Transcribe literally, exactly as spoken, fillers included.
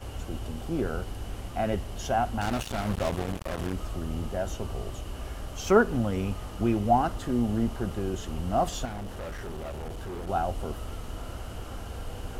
we can hear, and it's amount of sound doubling every three decibels. Certainly, we want to reproduce enough sound pressure level to allow for